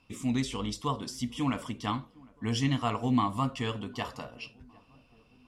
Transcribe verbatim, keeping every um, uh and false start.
est fondé sur l'histoire de Scipion l'Africain, le général romain vainqueur de Carthage.